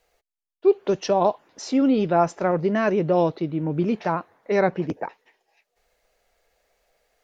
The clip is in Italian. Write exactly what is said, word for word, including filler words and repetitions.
Tutto ciò si univa a straordinarie doti di mobilità e rapidità.